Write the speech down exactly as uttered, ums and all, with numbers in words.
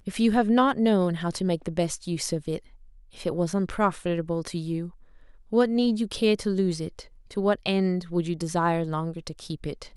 If you have not known how to make the best use of it, if it was unprofitable to you, what need you care to lose it? To what end would you desire longer to keep it?